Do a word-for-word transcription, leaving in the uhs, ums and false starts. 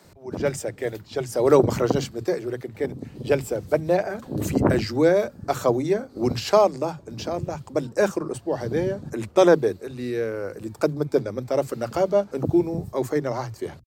والجلسة كانت جلسة ولو ما خرجناش بنتائج، ولكن كانت جلسة بناءة وفي أجواء أخوية، وإن شاء الله إن شاء الله قبل آخر الأسبوع هذايا الطلبات اللي اللي تقدمت لنا من طرف النقابة نكونوا أوفينا العهد فيها.